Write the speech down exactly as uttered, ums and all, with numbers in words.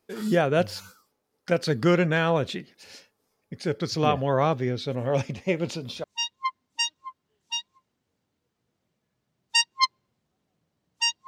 Yeah, that's that's a good analogy, except it's a lot yeah. more obvious in a Harley Davidson shop.